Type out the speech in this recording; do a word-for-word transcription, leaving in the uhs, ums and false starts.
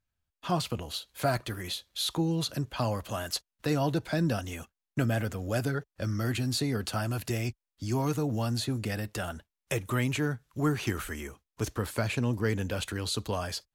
Hospitals, factories, schools, and power plants, they all depend on you. No matter the weather, emergency, or time of day, you're the ones who get it done. At Grainger, we're here for you with professional-grade industrial supplies.